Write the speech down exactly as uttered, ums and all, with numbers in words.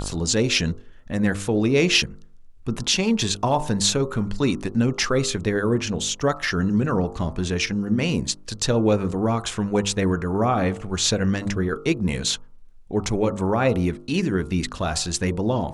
capsulization, and their foliation, but the change is often so complete that no trace of their original structure and mineral composition remains to tell whether the rocks from which they were derived were sedimentary or igneous, or to what variety of either of these classes they belong.